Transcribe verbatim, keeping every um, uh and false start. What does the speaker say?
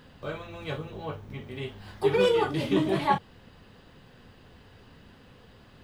เฮ้ยมึงมึงอย่าเพิ่งหมดหงิดดิกูไม่ได้หมดหงิดมึงแอบ